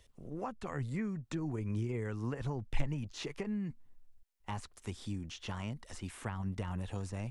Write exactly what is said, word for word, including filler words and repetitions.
"What are you doing here, little penny chicken?" asked the huge giant as he frowned down at Jose.